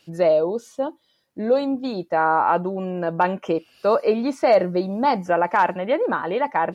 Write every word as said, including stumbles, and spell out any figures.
Zeus lo invita ad un banchetto e gli serve in mezzo alla carne di animali la carne